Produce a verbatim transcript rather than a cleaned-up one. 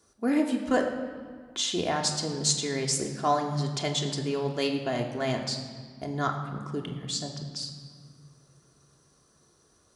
"Where have you put—" she asked him mysteriously, calling his attention to the old lady by a glance, and not concluding her sentence.